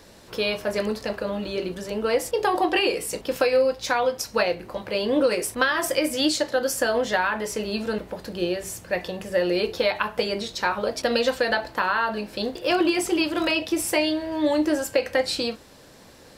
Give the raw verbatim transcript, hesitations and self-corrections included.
porque fazia muito tempo que eu não lia livros em inglês, então eu comprei esse, que foi o Charlotte's Web, comprei em inglês. Mas existe a tradução já desse livro no português, pra quem quiser ler, que é A Teia de Charlotte, também já foi adaptado, enfim. Eu li esse livro meio que sem muitas expectativas.